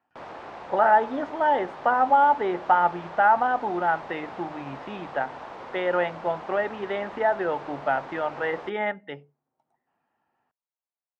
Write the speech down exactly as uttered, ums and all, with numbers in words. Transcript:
La isla estaba deshabitada durante su visita, pero encontró evidencia de ocupación reciente.